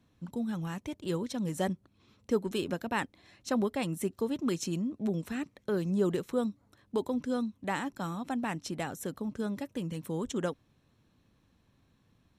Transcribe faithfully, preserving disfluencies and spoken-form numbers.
cung hàng hóa thiết yếu cho người dân. Thưa quý vị và các bạn, trong bối cảnh dịch cô vít mười chín bùng phát ở nhiều địa phương, Bộ Công Thương đã có văn bản chỉ đạo Sở Công Thương các tỉnh, thành phố chủ động